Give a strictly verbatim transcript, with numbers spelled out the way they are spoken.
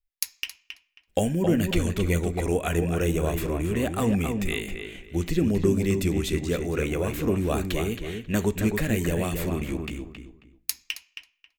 O mũndũ ena kĩhoto gĩa gũkorwo arĩ mũraiya wa bũrũri ũrĩa aumĩte. Gũtirĩ mũndũ ũgirĩtio gũcenjia ũraiya wa bũrũri wake na gũtuĩka raiya wa bũrũri ũngĩ.